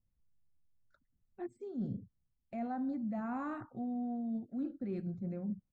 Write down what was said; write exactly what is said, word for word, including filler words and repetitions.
Assim, ela me dá o, o emprego, entendeu?